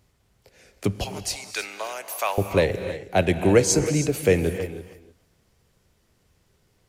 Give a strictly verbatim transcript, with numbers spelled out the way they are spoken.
The party denied foul play and aggressively defended